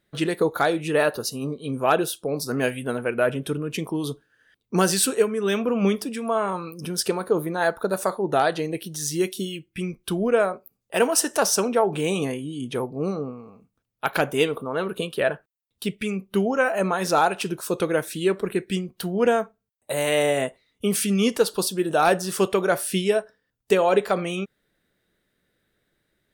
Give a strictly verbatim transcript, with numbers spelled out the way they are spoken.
armadilha que eu caio direto, assim, em vários pontos da minha vida, na verdade, em Turnuti incluso. Mas isso eu me lembro muito de, uma, de um esquema que eu vi na época da faculdade, ainda que dizia que pintura... Era uma citação de alguém aí, de algum acadêmico, não lembro quem que era, que pintura é mais arte do que fotografia, porque pintura é infinitas possibilidades e fotografia, teoricamente,